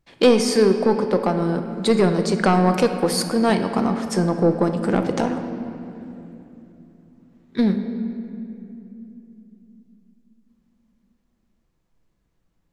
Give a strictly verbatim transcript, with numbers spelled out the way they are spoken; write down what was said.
英数国とかの授業の時間は結構少ないのかな、普通の高校に比べたら。うん。